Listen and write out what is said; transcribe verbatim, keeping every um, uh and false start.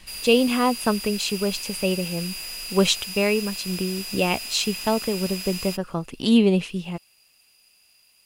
Jane had something she wished to say to him, wished very much indeed, yet she felt it would have been difficult even if he had